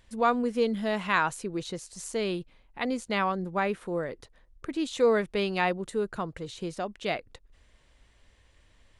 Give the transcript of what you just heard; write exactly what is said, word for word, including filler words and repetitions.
one within her house he wishes to see, and is now on the way for it, pretty sure of being able to accomplish his object.